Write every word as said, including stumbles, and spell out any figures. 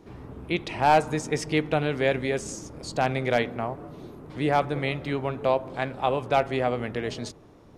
It has this escape tunnel where we are standing right now. We have the main tube on top, and above that we have a ventilation.